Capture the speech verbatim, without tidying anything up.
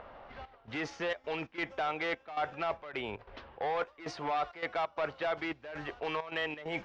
जिससे उनकी टांगें काटना पड़ी और इस वाक़े का पर्चा भी दर्ज उन्होंने नहीं